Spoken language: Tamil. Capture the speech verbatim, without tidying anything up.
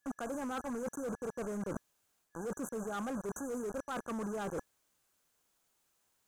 கடினமாக முயற்சி எடுத்திருக்க வேண்டும். முயற்சி செய்யாமல் வெற்றியை எதிர்பார்க்க முடியாது.